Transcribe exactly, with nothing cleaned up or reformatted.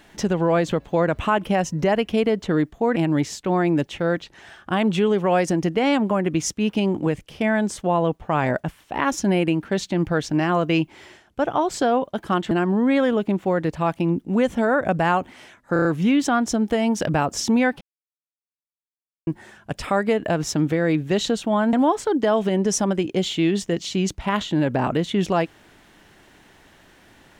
to the Roys Report, a podcast dedicated to reporting and restoring the church. I'm Julie Roys, and today I'm going to be speaking with Karen Swallow Prior, a fascinating Christian personality, but also a contra. And I'm really looking forward to talking with her about her views on some things, about smear a target of some very vicious ones, and we'll also delve into some of the issues that she's passionate about, issues like